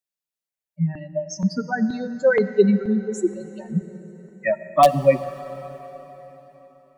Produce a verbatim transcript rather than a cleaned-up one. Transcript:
And uh, so I'm so glad you enjoyed getting to meet this event again. Yeah, by the way,